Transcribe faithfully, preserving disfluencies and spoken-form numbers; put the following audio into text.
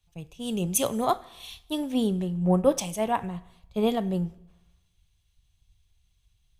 phải thi nếm rượu nữa. Nhưng vì mình muốn đốt cháy giai đoạn này, thế nên là mình